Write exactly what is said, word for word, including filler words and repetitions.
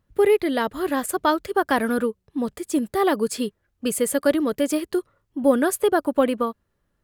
Corporate ଲାଭ ହ୍ରାସ ପାଉଥିବା କାରଣରୁ ମୋତେ ଚିନ୍ତା ଲାଗୁଛି, ବିଶେଷ କରି ମୋତେ ଯେହେତୁ ବୋନସ୍ ଦେବାକୁ ପଡ଼ିବ।